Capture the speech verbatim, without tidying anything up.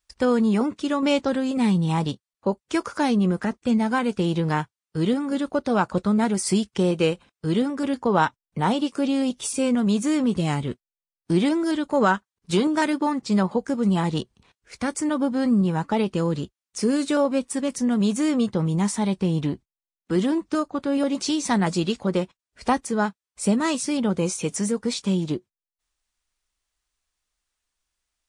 不等に よんキロメートル 以内にあり、北極海に向かって流れているが、ウルングル湖とは異なる水系で、ウルングル湖は内陸流域性の湖である。ウルングル湖は、ジュンガル盆地の北部にあり、二つの部分に分かれており、通常別々の湖とみなされている。ブルントー湖とより小さなジリ湖で、二つは狭い水路で接続している。